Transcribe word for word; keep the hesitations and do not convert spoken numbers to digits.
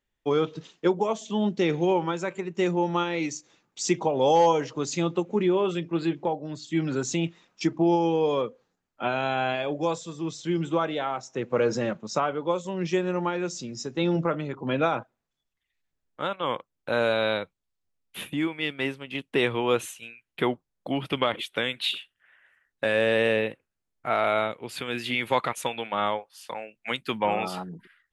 Eu, eu gosto de um terror, mas aquele terror mais psicológico, assim, eu tô curioso, inclusive, com alguns filmes, assim, tipo, uh, eu gosto dos filmes do Ari Aster, por exemplo, sabe? Eu gosto de um gênero mais assim. Você tem um pra me recomendar? Mano, é, filme mesmo de terror, assim, que eu curto bastante. É, a- os filmes de Invocação do Mal são muito bons. Ah,